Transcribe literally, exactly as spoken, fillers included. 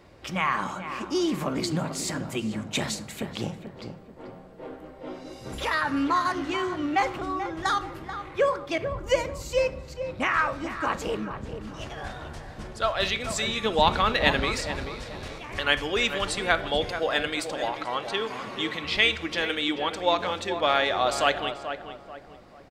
Now, evil is not something you just forget. Come on, you metal lump! You'll get that's it! Now you've got him! So, as you can see, you can walk onto enemies. And I believe once you have multiple enemies to lock onto, you can change which enemy you want to lock onto by uh, cycling.